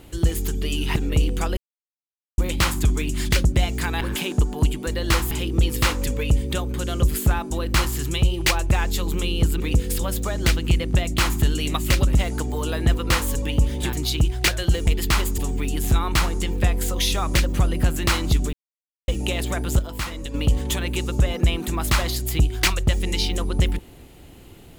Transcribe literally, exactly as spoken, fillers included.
list of thee and me, probably history. Look back kinda incapable, you better listen. Hate means victory. Don't put on the facade, boy, this is me. Why God chose me as a re. So I spread love and get it back instantly. My flow impeccable, I never miss a beat. You can G, my delivery, this pistolery. It's on point, in fact, so sharp, it'll probably cause an injury. Fake ass rappers are offending me, trying to give a bad name to my specialty. I'm a definition of what they